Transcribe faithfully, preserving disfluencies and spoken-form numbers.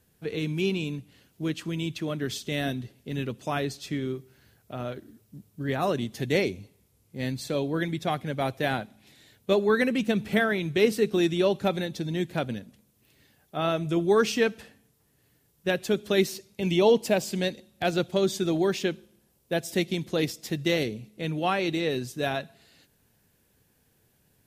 a meaning which we need to understand, and it applies to uh, reality today. And so we're going to be talking about that. But we're going to be comparing basically the Old Covenant to the New Covenant. Um, the worship that took place in the Old Testament as opposed to the worship that's taking place today, and why it is that